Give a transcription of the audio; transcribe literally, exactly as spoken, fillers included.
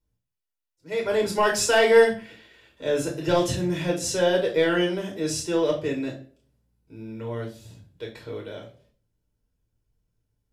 Hey, my name is Mark Steiger. As Delton had said, Aaron is still up in North Dakota.